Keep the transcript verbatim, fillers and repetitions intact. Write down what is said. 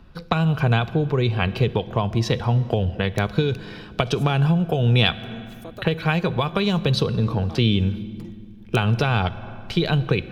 ตั้งคณะผู้บริหารเขตปกครองพิเศษฮ่องกงนะครับคือปัจจุบันฮ่องกงเนี่ยคล้ายๆกับว่าก็ยังเป็นส่วนหนึ่งของจีนหลังจากที่อังกฤษ